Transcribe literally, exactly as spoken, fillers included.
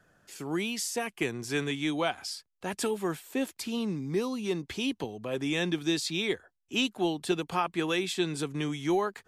Three seconds in the U S That's over fifteen million people by the end of this year, equal to the populations of New York,